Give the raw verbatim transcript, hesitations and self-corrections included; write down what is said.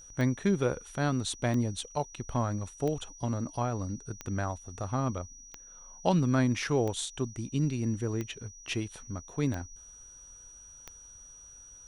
Vancouver found the Spaniards occupying a fort on an island at the mouth of the harbour. On the main shore stood the Indian village of Chief Maquinna.